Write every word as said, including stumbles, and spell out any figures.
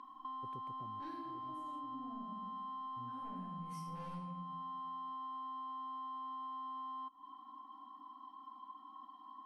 こととかもありますし、うん、あるんですね。